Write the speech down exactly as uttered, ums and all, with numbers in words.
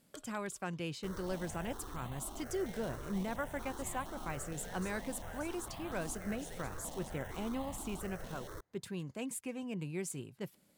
The Towers Foundation delivers on its promise to do good and never forget the sacrifices America's greatest heroes have made for us with their annual Season of Hope between Thanksgiving and New Year's Eve. The